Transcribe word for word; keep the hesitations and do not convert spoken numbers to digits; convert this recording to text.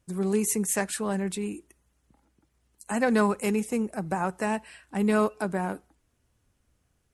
releasing sexual energy. I don't know anything about that. I know about